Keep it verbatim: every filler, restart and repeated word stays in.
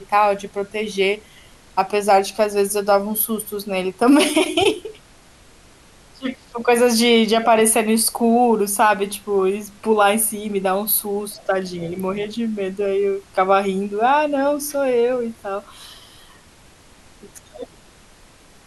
e tal, de proteger, apesar de que às vezes eu dava uns sustos nele também. Tipo, coisas de, de aparecer no escuro, sabe? Tipo, pular em cima e dar um susto, tadinho. Ele morria de medo, aí eu ficava rindo, ah, não, sou eu e tal.